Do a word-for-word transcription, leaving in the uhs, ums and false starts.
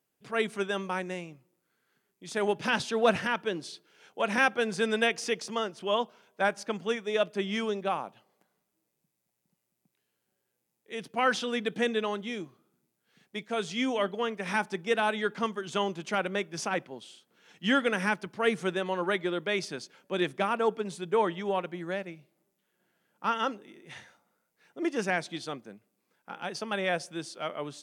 Pray for them by name. You say, well, Pastor, what happens? What happens in the next six months? Well, that's completely up to you and God. It's partially dependent on you because you are going to have to get out of your comfort zone to try to make disciples. You're going to have to pray for them on a regular basis. But if God opens the door, you ought to be ready. I, I'm, let me just ask you something. I, somebody asked this. I, I was